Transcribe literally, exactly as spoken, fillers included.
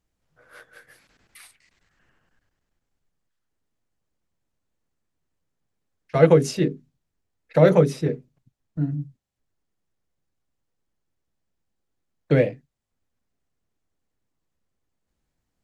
少一口气，少一口气。嗯，对，